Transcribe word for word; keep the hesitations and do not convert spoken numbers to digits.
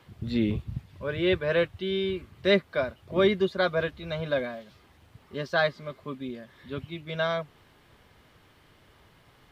जी। और ये वैरायटी देखकर कोई दूसरा वैरायटी नहीं लगाएगा, ऐसा इसमें खूबी है, जो कि बिना